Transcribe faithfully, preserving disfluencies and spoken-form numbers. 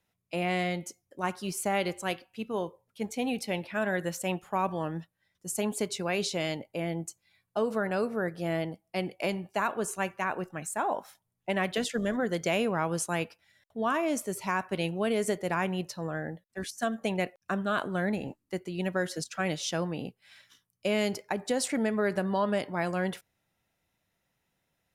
And like you said, it's like people continue to encounter the same problem, the same situation, and over and over again. And, and that was like that with myself. And I just remember the day where I was like, why is this happening? What is it that I need to learn? There's something that I'm not learning that the universe is trying to show me. And I just remember the moment where I learned